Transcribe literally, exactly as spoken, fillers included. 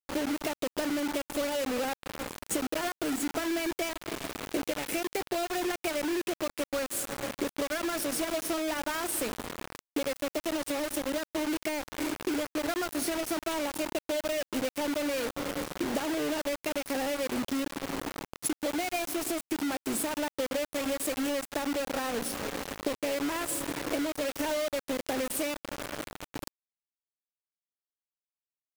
pública totalmente fuera de lugar, centrada principalmente en que la gente pobre es la que delinque, porque pues los programas sociales son la base de la Estrategia Nacional de Seguridad Pública, y los programas sociales son para la gente pobre, y dejándole, darle una beca dejará de delinquir. Suponer eso es estigmatizar la pobreza y es seguir estando errados, porque además hemos dejado de fortalecer